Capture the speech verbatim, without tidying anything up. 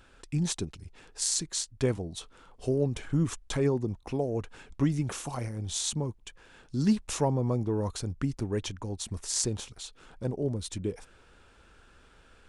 Instantly, six devils, horned, hoofed, tailed, and clawed, breathing fire and smoked, leaped from among the rocks and beat the wretched goldsmith senseless and almost to death.